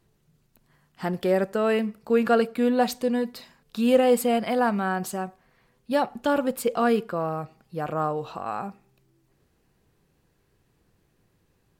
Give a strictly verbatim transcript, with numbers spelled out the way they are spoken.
Hän kertoi, kuinka oli kyllästynyt kiireiseen elämäänsä ja tarvitsi aikaa ja rauhaa.